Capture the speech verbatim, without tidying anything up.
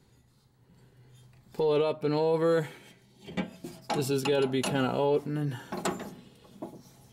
pull it up and over. This has got to be kind of out, and then